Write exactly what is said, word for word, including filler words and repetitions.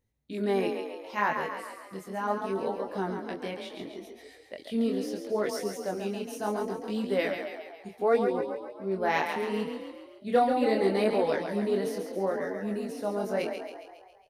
You make habits. This is how you overcome addictions. That you need a support system. You need someone to be there before you relapse. You need, you don't need an enabler. You need a supporter. You need someone's like